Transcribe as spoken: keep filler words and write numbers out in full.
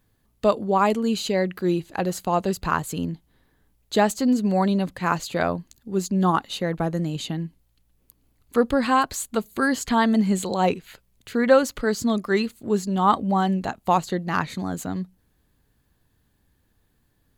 but widely shared grief at his father's passing, Justin's mourning of Castro was not shared by the nation. For perhaps the first time in his life, Trudeau's personal grief was not one that fostered nationalism.